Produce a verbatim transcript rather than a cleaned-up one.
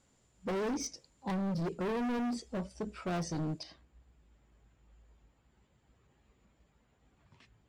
Based on the omens of the present.